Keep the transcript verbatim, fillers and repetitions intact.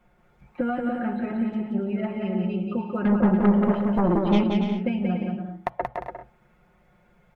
Todas las canciones incluidas en el disco fueron compuestas por Jeff Beck.